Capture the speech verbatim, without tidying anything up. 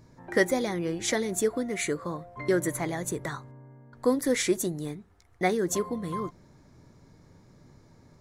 可在两人商量结婚的时候，柚子才了解到，工作十几年，男友几乎没有